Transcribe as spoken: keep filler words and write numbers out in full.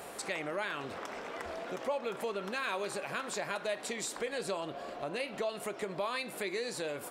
game around. The problem for them now is that Hampshire had their two spinners on and they'd gone for combined figures of